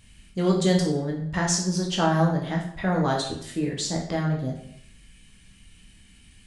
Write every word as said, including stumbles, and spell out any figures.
The old gentlewoman, passive as a child and half paralyzed with fear, sat down again.